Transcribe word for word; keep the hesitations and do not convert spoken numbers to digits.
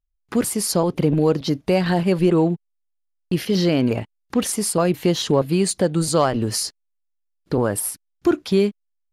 Por si só o tremor de terra revirou Ifigênia, por si só e fechou a vista dos olhos. Toas, por quê?